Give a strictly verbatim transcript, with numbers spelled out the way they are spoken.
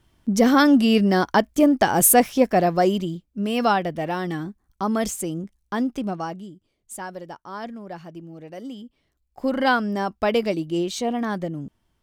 ಜಹಾಂಗೀರ್‌ನ ಅತ್ಯಂತ ಅಸಹ್ಯಕರ ವೈರಿ ಮೇವಾಡದ ರಾಣ, ಅಮರ್ ಸಿಂಗ್, ಅಂತಿಮವಾಗಿ ಸಾವಿರದ ಆರುನೂರ ಹದಿಮೂರರಲ್ಲಿ ಖುರ್ರಾಮ್‌ನ ಪಡೆಗಳಿಗೆ ಶರಣಾದನು.